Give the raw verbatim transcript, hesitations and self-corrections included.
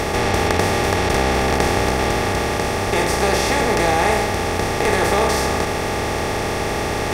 It's the shooting guy. Hey there, folks.